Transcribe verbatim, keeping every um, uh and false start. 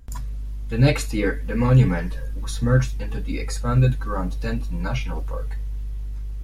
The next year, the monument was merged into the expanded Grand Teton National Park.